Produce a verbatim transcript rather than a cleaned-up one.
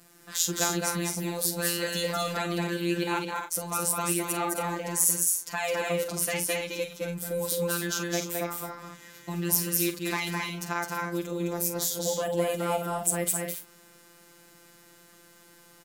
so was war jetzt auch da, das ist Teil auf dieser Seite im Fuß und eine Schleckpfeffer. Und es vergeht keinen Tag, wo du was verschoben, leider, seit, seit